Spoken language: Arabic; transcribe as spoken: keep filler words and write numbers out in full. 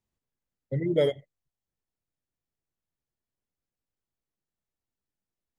جميلة بقى.